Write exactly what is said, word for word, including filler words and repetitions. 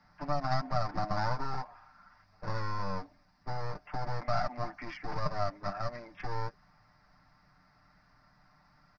اونم هم برنامه‌ها رو به طور معمول پیش ببرن و همین که